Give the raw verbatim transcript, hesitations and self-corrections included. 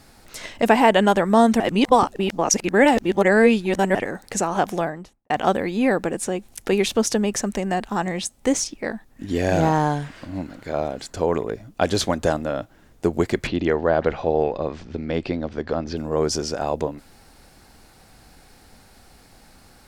If I had another month, I'd be blah, be blah, I'd be whatever year then better, because I'll have learned that other year. But it's like, but you're supposed to make something that honors this year. Yeah. yeah. Oh my God, totally. I just went down the, the Wikipedia rabbit hole of the making of the Guns N' Roses album.